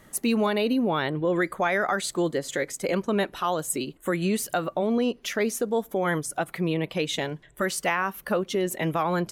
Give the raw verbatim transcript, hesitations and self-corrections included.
S B one eighty-one will require our school districts to implement policy for use of only traceable forms of communication for staff, coaches, and volunteers